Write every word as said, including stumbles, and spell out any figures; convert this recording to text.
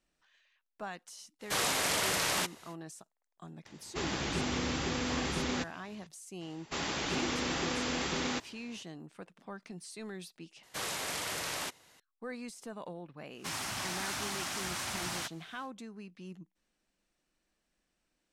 But there's some onus on the consumers. That's where I have seen confusion for the poor consumers because we're used to the old ways. And as we're making this transition, how do we be